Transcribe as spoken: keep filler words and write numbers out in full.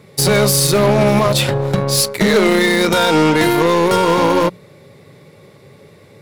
It's so much scarier than before.